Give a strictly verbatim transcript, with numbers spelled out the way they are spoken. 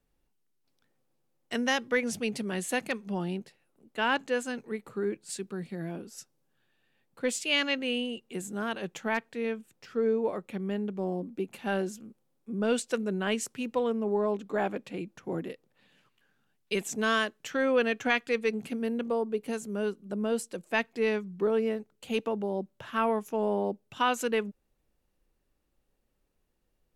And that brings me to my second point. God doesn't recruit superheroes. Christianity is not attractive, true, or commendable because most of the nice people in the world gravitate toward it. It's not true and attractive and commendable because mo- the most effective, brilliant, capable, powerful, positive